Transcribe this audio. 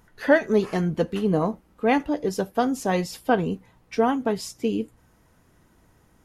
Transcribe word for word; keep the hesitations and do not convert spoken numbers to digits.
Currently in "The Beano", Grandpa is a fun-sized funny drawn by Steve.